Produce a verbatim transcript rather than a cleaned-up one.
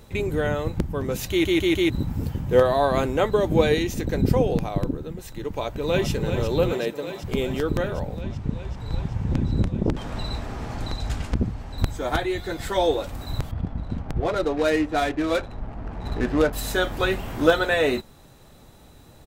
breeding ground for mosquito. There are a number of ways to control, however, the mosquito population and eliminate them in your barrel. So how do you control it? One of the ways I do it is with simply lemonade.